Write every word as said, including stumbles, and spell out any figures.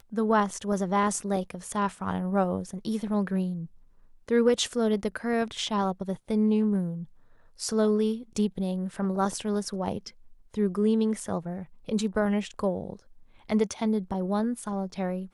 The west was a vast lake of saffron and rose and ethereal green, through which floated the curved shallop of a thin new moon, slowly deepening from lustreless white through gleaming silver into burnished gold, and attended by one solitary,